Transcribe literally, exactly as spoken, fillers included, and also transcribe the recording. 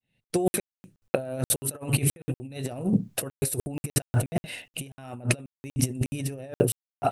तो फिर सोच रहा हूँ कि फिर घूमने जाऊँ थोड़े सुकून के साथ में कि हाँ मतलब मेरी ज़िंदगी जो है उसका